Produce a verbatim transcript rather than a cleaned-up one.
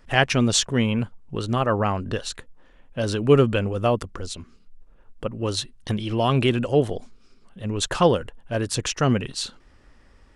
Hatch on the screen was not a round disc, as it would have been without the prism, but was an elongated oval, and was colored at its extremities.